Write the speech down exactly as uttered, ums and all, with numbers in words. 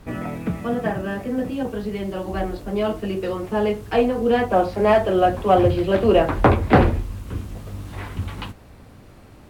Bona tarda. Aquest matí el president del govern espanyol, Felipe González, ha inaugurat el Senat en l'actual legislatura.